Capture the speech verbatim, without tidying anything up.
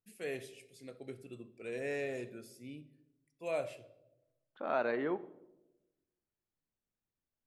de festa, tipo assim, na cobertura do prédio, assim. O que tu acha? Cara, eu